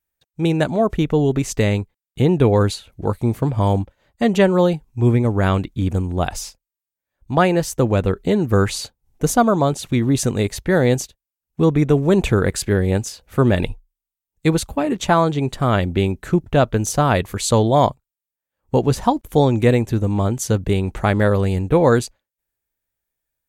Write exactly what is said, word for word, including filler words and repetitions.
mean that more people will be staying indoors, working from home, and generally moving around even less. Minus the weather inverse, the summer months we recently experienced will be the winter experience for many. It was quite a challenging time being cooped up inside for so long. What was helpful in getting through the months of being primarily indoors